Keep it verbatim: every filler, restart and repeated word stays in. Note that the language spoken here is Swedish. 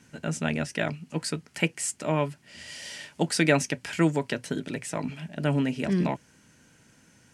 En sån här ganska, också text av, också ganska provokativ liksom. Där hon är helt mm. naken.